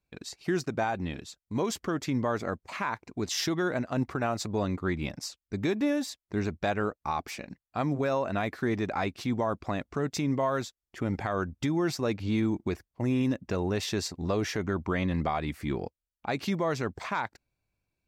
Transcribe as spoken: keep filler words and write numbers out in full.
Here's the bad news. Most protein bars are packed with sugar and unpronounceable ingredients. The good news? There's a better option. I'm Will, and I created I Q Bar Plant Protein Bars to empower doers like you with clean, delicious, low-sugar brain and body fuel. I Q Bars are packed